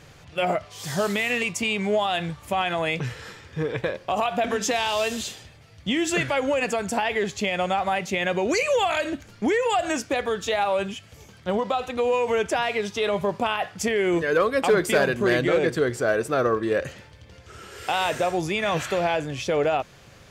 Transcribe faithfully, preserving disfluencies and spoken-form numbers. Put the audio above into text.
The Hermanity team won, finally. A hot pepper challenge. Usually if I win, it's on Tiger's channel, not my channel, but we won! We won this pepper challenge. And we're about to go over to Tiger's channel for pot two. Yeah, don't get too I'm excited, man. Good. Don't get too excited. It's not over yet. Ah, Double Zeno still hasn't showed up.